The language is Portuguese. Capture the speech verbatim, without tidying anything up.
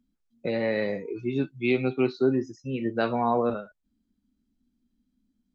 É, eu vi, vi meus professores, assim, eles davam aula